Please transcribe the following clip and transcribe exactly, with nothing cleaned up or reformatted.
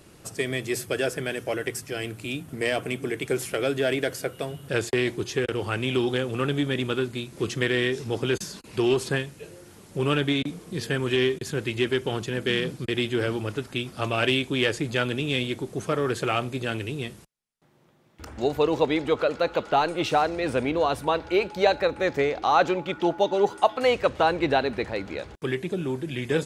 रास्ते में जिस वजह से मैंने पॉलिटिक्स ज्वाइन की, मैं अपनी पॉलिटिकल स्ट्रगल जारी रख सकता हूँ। ऐसे कुछ रूहानी लोग हैं, उन्होंने भी मेरी मदद की। कुछ मेरे मुखलिस दोस्त हैं, उन्होंने भी इसमें मुझे इस नतीजे पे पहुंचने पे मेरी जो है वो मदद की। हमारी कोई ऐसी जंग नहीं है, ये कोई कुफर और इस्लाम की जंग नहीं है। वो फरूख हबीब जो कल तक कप्तान की शान में जमीन व आसमान एक किया करते थे, आज उनकी तोपों का रुख अपने ही कप्तान की जानिब दिखाई दिया। Political leaders